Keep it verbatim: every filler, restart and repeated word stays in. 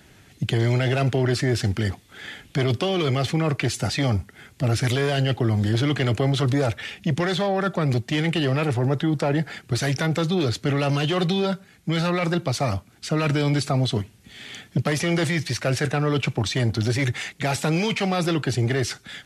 y que había una gran pobreza y desempleo. Pero todo lo demás fue una orquestación para hacerle daño a Colombia, y eso es lo que no podemos olvidar. Y por eso ahora, cuando tienen que llevar una reforma tributaria, pues hay tantas dudas, pero la mayor duda no es hablar del pasado, es hablar de dónde estamos hoy. El país tiene un déficit fiscal cercano al ocho por ciento, es decir, gastan mucho más de lo que se ingresa.